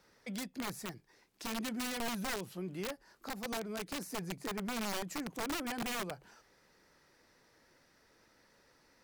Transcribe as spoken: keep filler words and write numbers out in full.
gitmesin, kendi bünyemizde olsun diye kafalarına kestirdikleri bünyeyi çocuklarını evlendiriyorlar.